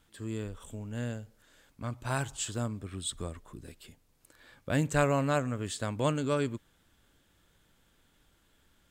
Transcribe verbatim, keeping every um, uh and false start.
توی خونه من پرت شدم به روزگار کودکی و این ترانه رو نوشتم با نگاهی به